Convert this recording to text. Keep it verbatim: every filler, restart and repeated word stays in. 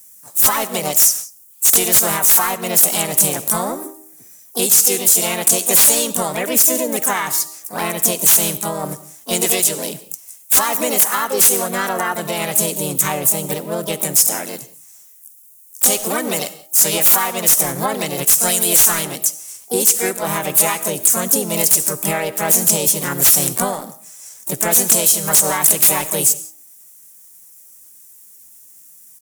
Five minutes. Students will have five minutes to annotate a poem. Each student should annotate the same poem. Every student in the class will annotate the same poem individually. Five minutes obviously will not allow them to annotate the entire thing, but it will get them started. Take one minute. So you have five minutes to earn. One minute. Explain the assignment. Each group will have exactly twenty minutes to prepare a presentation on the same poem. The presentation must last exactly